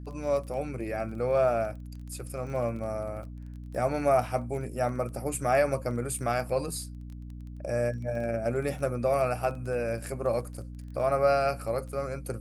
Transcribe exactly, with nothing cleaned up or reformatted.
صدمة عمري يعني اللي هو شفت ان هما ما يعني هما ما حبوني يعني ما ارتاحوش معايا وما كملوش معايا خالص. آه، آه، قالوا لي احنا بندور على حد خبرة اكتر. طبعا انا بقى خرجت بقى من الانترفيو